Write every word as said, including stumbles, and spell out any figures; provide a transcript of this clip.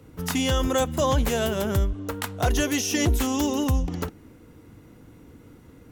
تیم رپایم هر جا بیشین تو